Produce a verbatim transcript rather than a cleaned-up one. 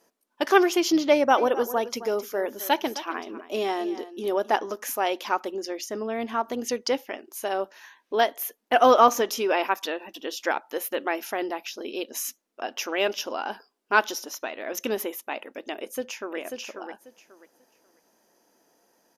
a conversation today about what it was like to go for the second time and, you know, what that looks like, how things are similar and how things are different. So let's, oh, also too, I have to have to just drop this, that my friend actually ate a, a tarantula, not just a spider. I was going to say spider, but no, it's a tarantula. It's a, tar- it's a tarantula.